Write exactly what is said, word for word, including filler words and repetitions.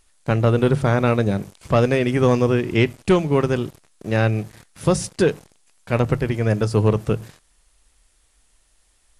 കണ്ടതിൻ്റെ ഒരു ഫാനാണ് ഞാൻ. അപ്പം അതിന് എനിക്ക് തോന്നുന്നത് ഏറ്റവും കൂടുതൽ ഞാൻ ഫസ്റ്റ് കടപ്പെട്ടിരിക്കുന്ന എൻ്റെ സുഹൃത്ത്